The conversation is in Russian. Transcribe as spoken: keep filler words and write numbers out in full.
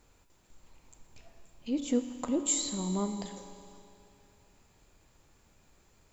ютуб ключ саламандры